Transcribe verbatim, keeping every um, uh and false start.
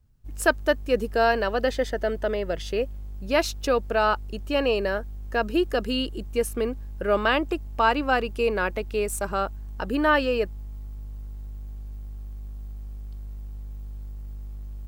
सप्तत्यधिक नवदशशतं तमे वर्षे यश् चोप्रा इत्यनेन कभी कभी इत्यस्मिन् रोमान्टिक् पारिवारिके नाटके सः अभिनाययत्।